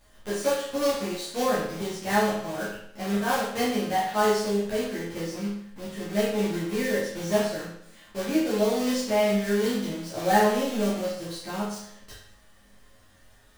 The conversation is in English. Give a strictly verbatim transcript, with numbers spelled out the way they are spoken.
But such cruelty is foreign to his gallant heart, and without offending that high souled patriotism which would make me revere its possessor, were he the lowliest man in your legions, allow any noblest of Scots